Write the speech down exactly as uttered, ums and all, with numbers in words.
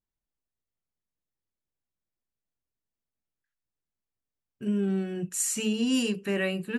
Mm, sí, pero incluso